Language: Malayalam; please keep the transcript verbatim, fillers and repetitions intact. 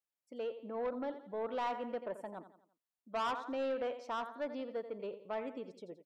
ിലെ നോർമൽ ബോർലാഗിന്റെ പ്രസംഗം വാർഷ്ണേയുടെ ശാസ്ത്രജീവിതത്തിന്റെ വഴി തിരിച്ചുവിട്ടു.